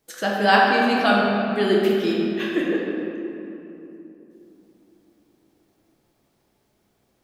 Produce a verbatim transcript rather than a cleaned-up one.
Because I feel like you think I'm really picky.